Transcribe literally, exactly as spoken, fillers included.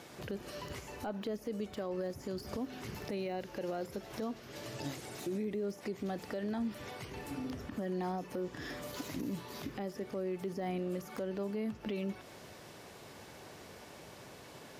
तो आप जैसे भी चाहो वैसे उसको तैयार करवा सकते हो। वीडियो स्किप मत करना वरना आप ऐसे कोई डिज़ाइन मिस कर दोगे, प्रिंट